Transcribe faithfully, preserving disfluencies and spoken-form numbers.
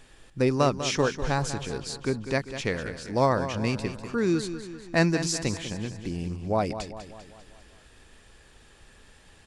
They loved short passages, good deck chairs, large native crews, and the distinction of being white.